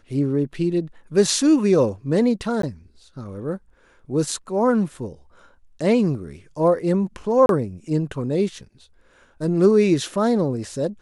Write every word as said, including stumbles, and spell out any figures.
He repeated Vesuvio many times, however, with scornful, angry, or imploring intonations, and Louise finally said,